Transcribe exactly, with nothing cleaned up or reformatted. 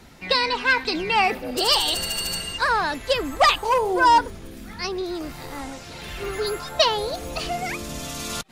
Gonna have to nerf this! Aw, uh, get wrecked, scrub! I mean, uh, winky face!